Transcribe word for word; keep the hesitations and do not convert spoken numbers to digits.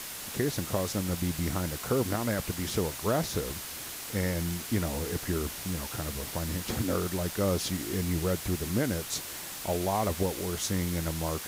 Kaysen caused them to be behind a curve. Now they have to be so aggressive. And, you know, if you're, you know, kind of a financial nerd like us, you, and you read through the minutes, a lot of what we're seeing in the market